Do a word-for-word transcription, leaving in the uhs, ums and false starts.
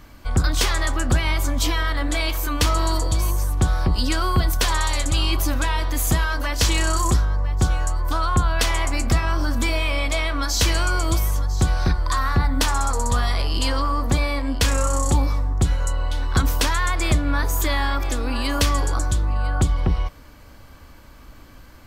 I'm trying to progress, I'm trying to make some moves. You inspired me to write the song about you. For every girl who's been in my shoes, I know what you've been through. I'm finding myself through you.